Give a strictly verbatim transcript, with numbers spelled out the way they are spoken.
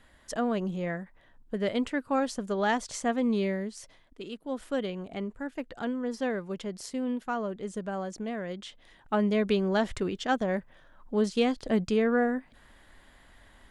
owing here, for the intercourse of the last seven years, the equal footing and perfect unreserve which had soon followed Isabella's marriage, on their being left to each other, was yet a dearer